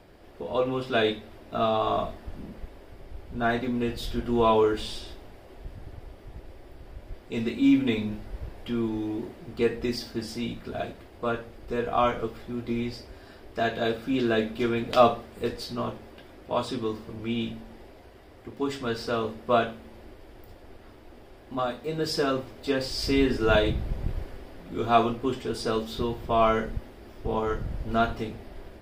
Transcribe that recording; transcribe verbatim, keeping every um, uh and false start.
for almost like uh, ninety minutes to two hours in the evening to get this physique. Like, but there are a few days that I feel like giving up. It's not possible for me to push myself, but my inner self just says like, you haven't pushed yourself so far for nothing.